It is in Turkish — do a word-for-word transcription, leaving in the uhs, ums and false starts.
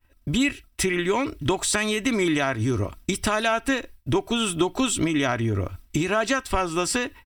bir trilyon doksan yedi milyar euro. İthalatı dokuz yüz dokuz milyar euro. İhracat fazlası